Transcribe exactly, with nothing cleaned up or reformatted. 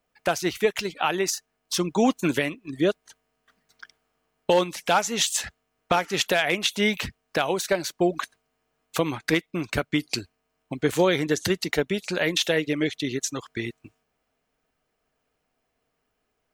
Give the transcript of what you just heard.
dass sich wirklich alles zum Guten wenden wird. Und das ist praktisch der Einstieg, der Ausgangspunkt vom dritten Kapitel. Und bevor ich in das dritte Kapitel einsteige, möchte ich jetzt noch beten.